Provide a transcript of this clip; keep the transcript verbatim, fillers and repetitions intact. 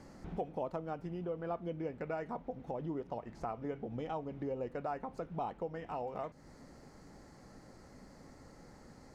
ผมขอทำงานที่นี่โดยไม่รับเงินเดือนก็ได้ครับผมขออยู่ต่ออีกสามเดือนผมไม่เอาเงินเดือนอะไรก็ได้ครับสักบาทก็ไม่เอาครับ